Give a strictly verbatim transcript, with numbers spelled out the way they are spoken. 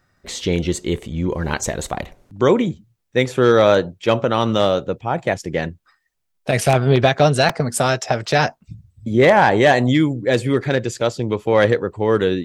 exchanges if you are not satisfied. Brody, thanks for uh, jumping on the, the podcast again. Thanks for having me back on, Zach. I'm excited to have a chat. Yeah, yeah. And you, as we were kind of discussing before I hit record, uh,